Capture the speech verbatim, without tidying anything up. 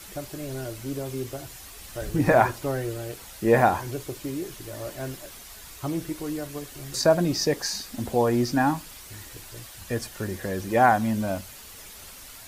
company and a V W bus. Right, we yeah. the story, right? Yeah. And just a few years ago. And how many people you have working? seventy-six employees now. It's pretty crazy. Yeah, I mean, the